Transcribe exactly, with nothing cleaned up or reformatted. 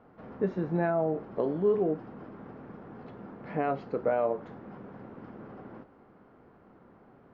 This is now a little past about